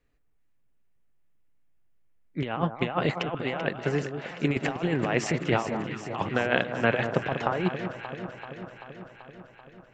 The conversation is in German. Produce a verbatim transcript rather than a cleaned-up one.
Ja, ja, ich glaube, ja, das ist in Italien weiß ich, die haben auch eine, eine rechte Partei.